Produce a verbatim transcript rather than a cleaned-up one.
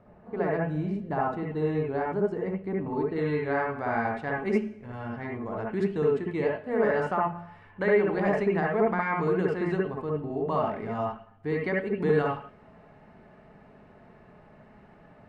Cái này đăng ký đào trên Telegram rất dễ, kết nối Telegram và trang X à, hay còn gọi là Twitter trước kia. Thế vậy là xong. Đây là một cái hệ sinh thái web ba mới được xây dựng và phân bố bởi uh, vê kép ích bê lờ.